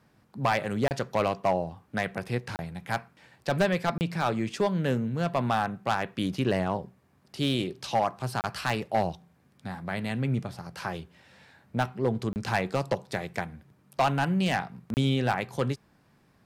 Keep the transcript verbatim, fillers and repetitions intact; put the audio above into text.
ใบอนุญาตจากกลต.ในประเทศไทยนะครับจำได้ไหมครับมีข่าวอยู่ช่วงหนึ่งเมื่อประมาณปลายปีที่แล้วที่ถอดภาษาไทยออกนะ Binance ไม่มีภาษาไทยนักลงทุนไทยก็ตกใจกันตอนนั้นเนี่ยมีหลายคนที่